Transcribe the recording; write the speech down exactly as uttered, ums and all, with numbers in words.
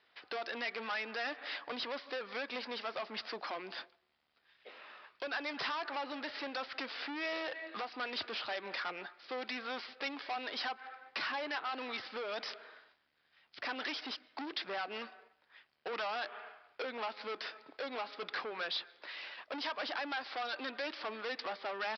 dort in der Gemeinde und ich wusste wirklich nicht, was auf mich zukommt. Und an dem Tag war so ein bisschen das Gefühl, was man nicht beschreiben kann. So dieses Ding von, ich habe keine Ahnung, wie es wird. Es kann richtig gut werden oder irgendwas wird, irgendwas wird komisch. Und ich habe euch einmal vor ein Bild vom Wildwasser-Raft